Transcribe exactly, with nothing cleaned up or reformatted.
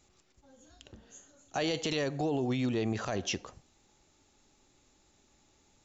а я теряю голову юлия михальчик